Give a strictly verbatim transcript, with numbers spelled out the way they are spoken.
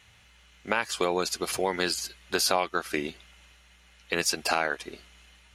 Maxwell was to perform his discography in its entirety.